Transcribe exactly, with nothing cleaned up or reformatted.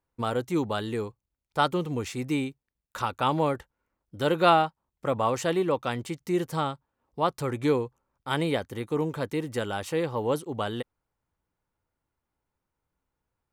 इमारती उबारल्यो, तातूंत मशिदी, खांका मठ, दर्गा, प्रभावशाली लोकांचीं तीर्थां वा थडग्यो आनी यात्रेकरूंखातीर जलाशय हवज उबारले.